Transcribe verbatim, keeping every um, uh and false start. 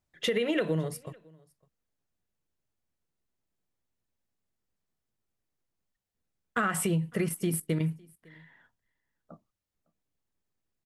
Ceremi lo conosco. Ah sì, tristissimi.